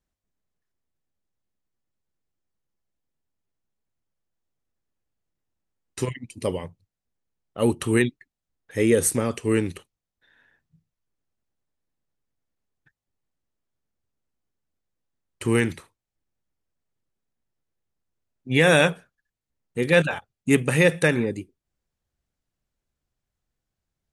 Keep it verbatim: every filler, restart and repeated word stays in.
تورنتو طبعا، او تورنتو. هي اسمها تورنتو. تورنتو. يا يا جدع، يبقى هي التانية دي.